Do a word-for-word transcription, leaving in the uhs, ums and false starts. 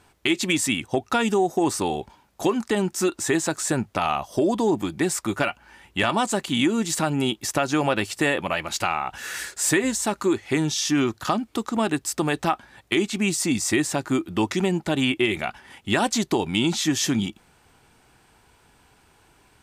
エイチビーシー 北海道放送コンテンツ制作センター報道部デスクから山崎裕二さんにスタジオまで来てもらいました。制作編集監督まで務めた エイチビーシー 制作ドキュメンタリー映画ヤジと民主主義